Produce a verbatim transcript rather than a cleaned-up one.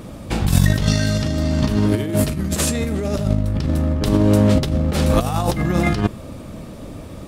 If you say run, I'll run.